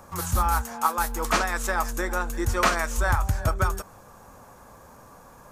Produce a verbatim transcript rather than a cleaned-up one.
I like your glass house, nigga. Get your ass out. About the